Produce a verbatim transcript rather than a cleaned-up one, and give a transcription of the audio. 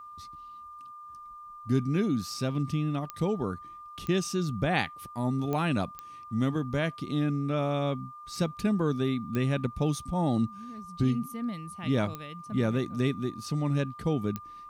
Good news, seventeenth in October, Kiss is back on the lineup. Remember back in uh, September, they, they had to postpone. Gene Simmons had yeah, COVID. Yeah, they, they, they someone had COVID,